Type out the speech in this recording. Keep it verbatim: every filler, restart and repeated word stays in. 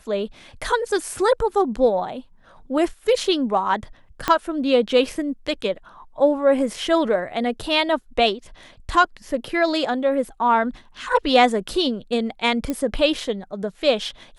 Softly comes a slip of a boy, with fishing rod cut from the adjacent thicket over his shoulder and a can of bait tucked securely under his arm, happy as a king in anticipation of the fish